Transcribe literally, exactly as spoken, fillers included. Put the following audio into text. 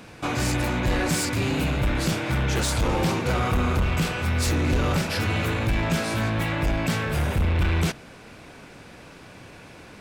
Just hold on to your dreams.